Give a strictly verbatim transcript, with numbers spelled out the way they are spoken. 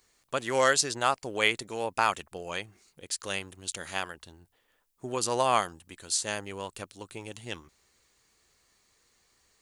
"But yours is not the way to go about it, boy," exclaimed Mister Hammerton, who was alarmed because Samuel kept looking at him.